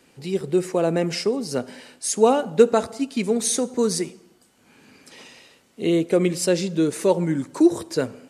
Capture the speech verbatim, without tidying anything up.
dire deux fois la même chose, soit deux parties qui vont s'opposer. Et comme il s'agit de formules courtes,